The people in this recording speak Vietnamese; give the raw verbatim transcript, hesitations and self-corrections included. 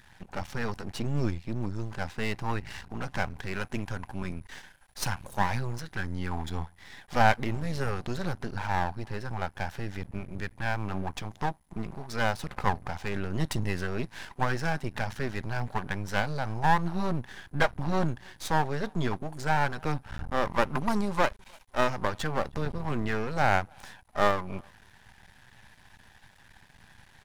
cà phê hoặc thậm chí ngửi cái mùi hương cà phê thôi cũng đã cảm thấy là tinh thần của mình sảng khoái hơn rất là nhiều rồi. Và đến bây giờ tôi rất là tự hào khi thấy rằng là cà phê Việt Việt Nam là một trong top những quốc gia xuất khẩu cà phê lớn nhất trên thế giới. Ngoài ra thì cà phê Việt Nam còn đánh giá là ngon hơn, đậm hơn so với rất nhiều quốc gia nữa cơ. À, và đúng là như vậy. À, bảo cho vợ tôi có còn nhớ là uh,